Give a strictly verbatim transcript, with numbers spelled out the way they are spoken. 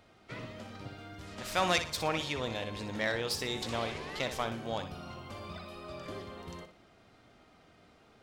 I found like twenty healing items in the Mario stage, and now I can't find one.